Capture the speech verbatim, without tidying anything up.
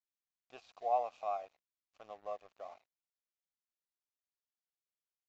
disqualified from the love of God.